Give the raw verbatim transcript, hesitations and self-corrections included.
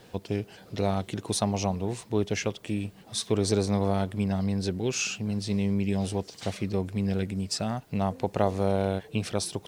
Dla kilku samorządów były to środki, z których zrezygnowała gmina Międzybórz. Między innymi milion złotych trafi do gminy Legnica na poprawę infrastruktury